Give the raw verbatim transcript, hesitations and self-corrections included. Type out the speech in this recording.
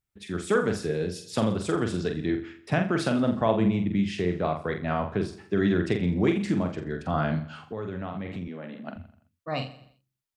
your services, some of the services that you do, ten percent of them probably need to be shaved off right now because they're either taking way too much of your time or they're not making you any money. Right.